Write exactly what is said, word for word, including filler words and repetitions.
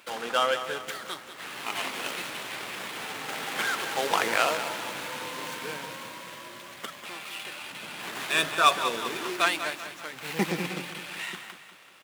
Only directed. Oh my god. And double.